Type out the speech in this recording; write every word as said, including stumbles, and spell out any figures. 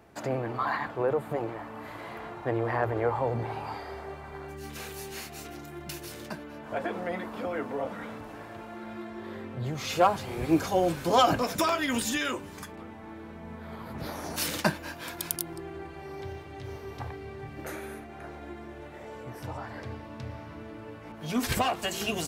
Steam in my little finger than you have in your whole being. I didn't mean to kill your brother. You shot him in cold blood. I thought it was you! You thought... You thought that he was